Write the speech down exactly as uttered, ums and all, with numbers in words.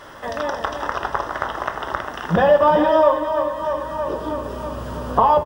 मेरे भाइयों आप